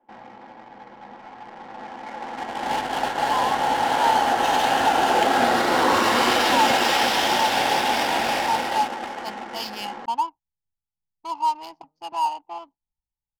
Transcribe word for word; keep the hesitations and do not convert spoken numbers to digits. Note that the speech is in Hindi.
सही है है ना। तो हमें सबसे पहले तो